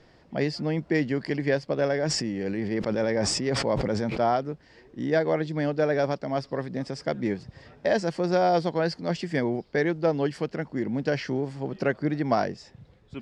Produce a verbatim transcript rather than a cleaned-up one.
Mas isso não impediu que ele viesse para a delegacia. Ele veio para a delegacia, foi apresentado e agora de manhã o delegado vai tomar as providências cabíveis. Essas foram as ocorrências que nós tivemos. O período da noite foi tranquilo, muita chuva, foi tranquilo demais.